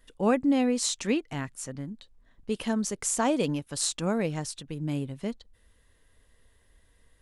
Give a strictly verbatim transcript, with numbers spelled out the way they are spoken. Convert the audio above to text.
Ordinary street accident becomes exciting if a story has to be made of it.